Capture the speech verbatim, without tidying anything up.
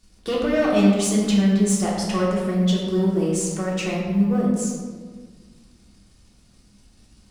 Gabriel Anderson turned his steps toward the fringe of blue lace for a tramp in the woods.